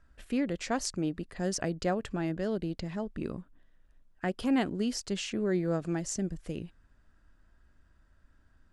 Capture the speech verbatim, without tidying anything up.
Fear to trust me because I doubt my ability to help you. I can at least assure you of my sympathy.